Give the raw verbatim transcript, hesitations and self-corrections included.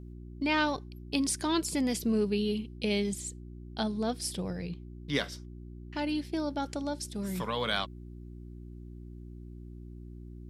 Now, ensconced in this movie is a love story. Yes. How do you feel about the love story? Throw it out.